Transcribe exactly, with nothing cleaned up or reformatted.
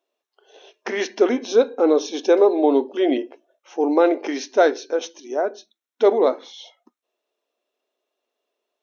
Cristal·litza en el sistema monoclínic, formant cristalls estriats tabulars.